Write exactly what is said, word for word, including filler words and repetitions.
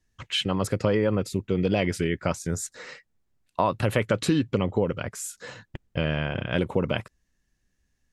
match. När man ska ta igen ett stort underläge så är ju Cousins ja, perfekta typen av quarterbacks. Eh, eller quarterback.